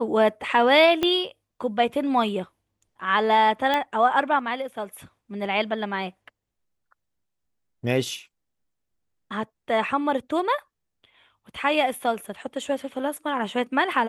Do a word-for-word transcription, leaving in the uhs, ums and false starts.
وحوالي كوبايتين ميه على تلات او اربع معالق صلصه من العلبه اللي معاك. ماشي. هتحمر التومه وتحيق الصلصه، تحط شويه فلفل اسمر على شويه ملح على